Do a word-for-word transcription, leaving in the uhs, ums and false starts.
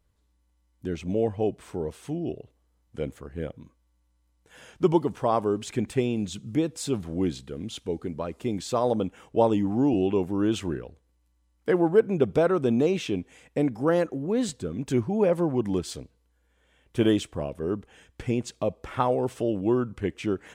There's more hope for a fool than for him. The book of Proverbs contains bits of wisdom spoken by King Solomon while he ruled over Israel. They were written to better the nation and grant wisdom to whoever would listen. Today's proverb paints a powerful word picture